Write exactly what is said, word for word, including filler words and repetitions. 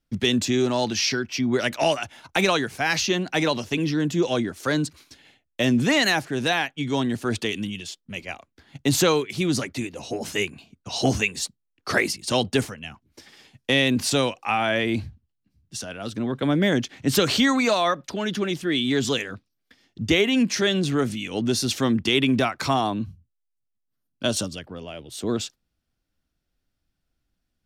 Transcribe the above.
been to and all the shirts you wear, like all that. I get all your fashion. I get all the things you're into, all your friends. And then after that, you go on your first date and then you just make out. And so he was like, dude, the whole thing, the whole thing's crazy. It's all different now. And so I decided I was going to work on my marriage. And so here we are, twenty twenty-three, years later. Dating trends revealed. This is from dating dot com. That sounds like a reliable source.